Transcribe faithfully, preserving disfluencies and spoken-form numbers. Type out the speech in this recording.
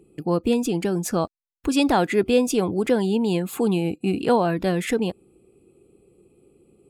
美国边境政策不仅导致边境无证移民、妇女与幼儿的生命，